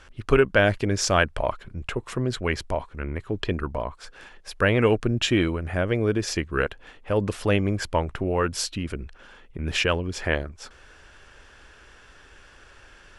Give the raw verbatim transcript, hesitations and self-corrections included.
He put it back in his side pocket and took from his waist pocket a nickel tinderbox, sprang it open too, and having lit his cigarette, held the flaming spunk towards Stephen in the shell of his hands.